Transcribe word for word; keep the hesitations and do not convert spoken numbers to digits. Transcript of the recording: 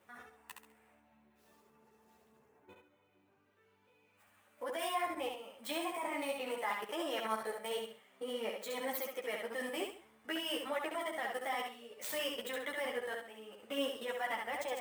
ఉదయాన్నే జీలకర్ర నీటిని తాగితే ఏమవుతుంది? ఈ జీర్ణశక్తి పెరుగుతుంది. బి మొటిమలు తగ్గుతాయి. సి జుట్టు పెరుగుతుంది. డి యవ్వనంగా చేస్తుంది.